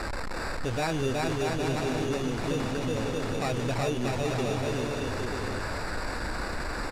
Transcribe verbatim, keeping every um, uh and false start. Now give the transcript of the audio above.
The van, the van, the van, the van, the van, the van, the van, the van,